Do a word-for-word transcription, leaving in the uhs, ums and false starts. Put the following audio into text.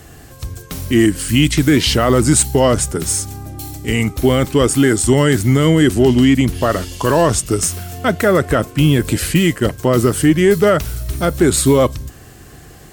Evite deixá-las expostas. Enquanto as lesões não evoluírem para crostas, aquela capinha que fica após a ferida, a pessoa